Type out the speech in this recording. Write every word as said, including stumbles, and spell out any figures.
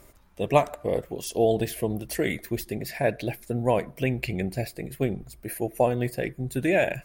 The blackbird watched all this from the tree, twisting its head left and right, blinking and testing its wings, before finally taking to the air.